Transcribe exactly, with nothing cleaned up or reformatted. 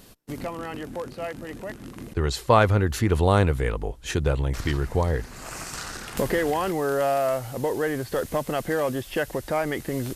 Be coming around your port side pretty quick. There is five hundred feet of line available, should that length be required. Okay, Juan, we're uh, about ready to start pumping up here. I'll just check with Ty, make things